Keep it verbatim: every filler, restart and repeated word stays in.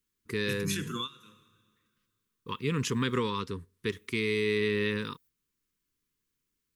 Che... E tu ci hai provato? Oh, io non ci ho mai provato perché